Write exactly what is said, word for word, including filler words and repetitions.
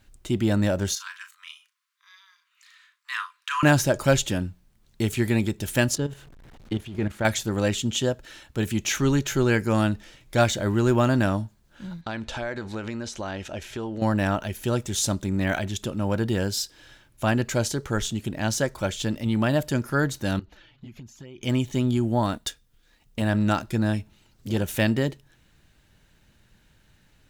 to be on the other side of me? Now, don't ask that question if you're going to get defensive, if you're going to fracture the relationship. But if you truly, truly are going, gosh, I really want to know. Mm. I'm tired of living this life. I feel worn out. I feel like there's something there. I just don't know what it is. Find a trusted person. You can ask that question, and you might have to encourage them. You can say anything you want, and I'm not going to get offended.